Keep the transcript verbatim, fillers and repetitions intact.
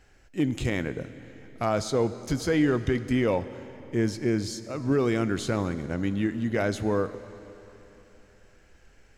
in Canada. Uh, so to say you're a big deal is is really underselling it. I mean, you you guys were